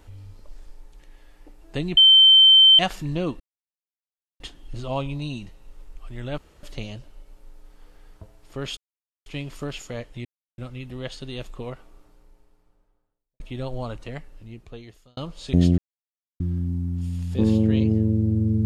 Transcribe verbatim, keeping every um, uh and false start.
Then you F note is all you need on your left hand. First string, first fret. You don't need the rest of the F chord. If you don't want it there, and you play your thumb, sixth string, fifth string.